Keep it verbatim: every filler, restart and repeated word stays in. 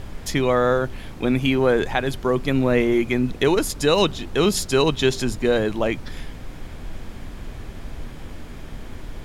tour when he was had his broken leg, and it was still it was still just as good. Like